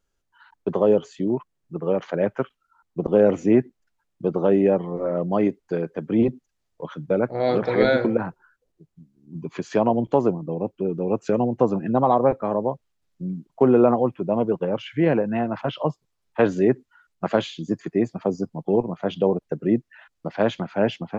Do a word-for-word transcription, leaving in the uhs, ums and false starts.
بتغير سيور، بتغير فلاتر، بتغير زيت، بتغير آه، ميه آه، تبريد، واخد بالك، اه بتغير الحاجات دي تمام. كلها في صيانه منتظمه، دورات دورات صيانه منتظمه. انما العربيه الكهرباء م، كل اللي انا قلته ده ما بيتغيرش فيها، لان هي ما فيهاش اصلا، ما فيهاش زيت، ما فيهاش زيت فتيس، ما فيهاش زيت موتور، ما فيهاش دوره تبريد، ما فيهاش ما فيهاش ما